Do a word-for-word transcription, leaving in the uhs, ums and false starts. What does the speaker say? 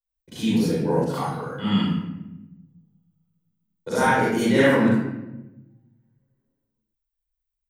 he was a world conqueror. Mm. Because I, it never